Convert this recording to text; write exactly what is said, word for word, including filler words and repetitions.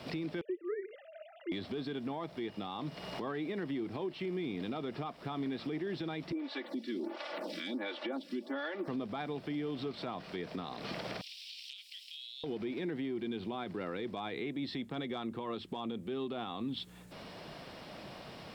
nineteen fifty-three, he visited North Vietnam, where he interviewed Ho Chi Minh and other top communist leaders in nineteen sixty-two, and has just returned from the battlefields of South Vietnam. Will be interviewed in his library by A B C Pentagon correspondent Bill Downs